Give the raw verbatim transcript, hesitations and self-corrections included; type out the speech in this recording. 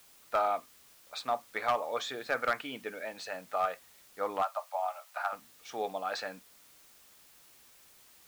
tämä Snappihan olisi sen verran kiintynyt enseen tai jollain tapaa tähän suomalaiseen